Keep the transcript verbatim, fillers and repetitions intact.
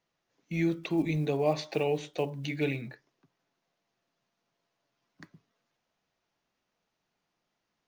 You two in the vast row stop giggling.